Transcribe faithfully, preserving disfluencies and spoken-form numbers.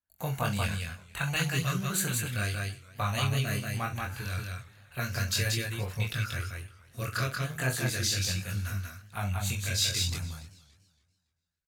कम्पानिया थांनाय गोबां बोसोरनिफ्राय बानायबोनाय मानथाखोआ रांखान्थियारि प्रफिटनि थाखाय हरखाब गाज्रि जासिगोन होनना आं जिंगा सिदोंमोन।